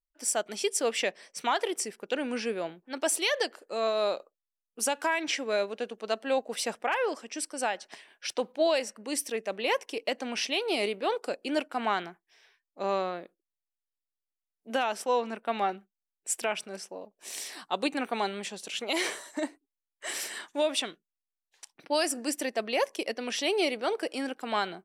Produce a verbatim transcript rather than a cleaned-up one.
соотноситься вообще с матрицей, в которой мы живем. Напоследок, э, заканчивая вот эту подоплеку всех правил, хочу сказать, что поиск быстрой таблетки – это мышление ребенка и наркомана. Э, да, слово наркоман. Страшное слово. А быть наркоманом еще страшнее. В общем, поиск быстрой таблетки – это мышление ребенка и наркомана.